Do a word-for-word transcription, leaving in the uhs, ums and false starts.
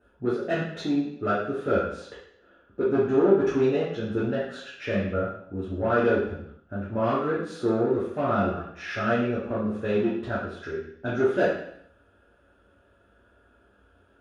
was empty like the first, but the door between it and the next chamber was wide open, and Margaret saw the firelight shining upon the faded tapestry and reflected